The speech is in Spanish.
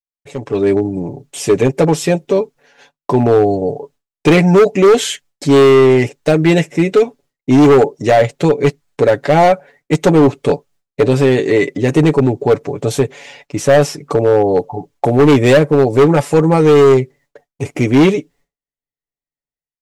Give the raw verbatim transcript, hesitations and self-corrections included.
ejemplo, de un setenta por ciento, como tres núcleos que están bien escritos y digo, ya, esto es por acá, esto me gustó. Entonces eh, ya tiene como un cuerpo. Entonces, quizás como, como como una idea, como ver una forma de, de escribir